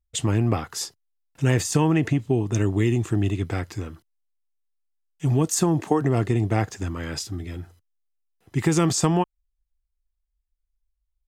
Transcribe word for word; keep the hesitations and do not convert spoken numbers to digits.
my inbox. And I have so many people that are waiting for me to get back to them. And what's so important about getting back to them, I asked him again. Because I'm someone